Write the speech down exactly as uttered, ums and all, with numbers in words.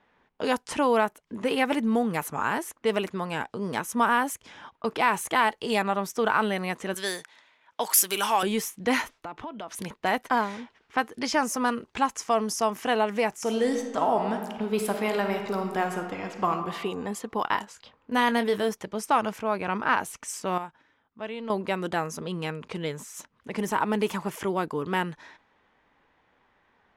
Och jag tror att det är väldigt många som har Ask. Det är väldigt många unga som har Ask. Och Ask är en av de stora anledningarna till att vi också vill ha just detta poddavsnittet. Mm. För att det känns som en plattform som föräldrar vet så lite om. Vissa föräldrar vet nog inte ens att deras barn befinner sig på Ask. Nej, när vi var ute på stan och frågade om Ask så var det ju nog ändå den som ingen kunde ens... Jag kunde säga, men det är kanske frågor, men...